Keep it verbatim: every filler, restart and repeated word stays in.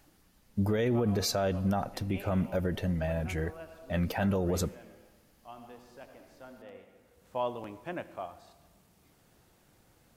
Gray would decide not to become Everton manager, and Kendall was a on this second Sunday following Pentecost.